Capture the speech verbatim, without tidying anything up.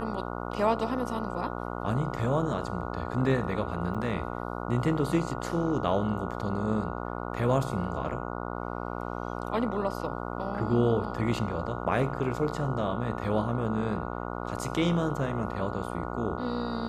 그럼 뭐 대화도 하면서 하는 거야? 아니 대화는 아직 못해. 근데 내가 봤는데 닌텐도 스위치 투 나오는 것부터는 대화할 수 있는 거 알아? 아니 몰랐어. 어... 그거 되게 신기하다. 마이크를 설치한 다음에 대화하면은 같이 게임하는 사람이랑 대화도 할 수 있고 음...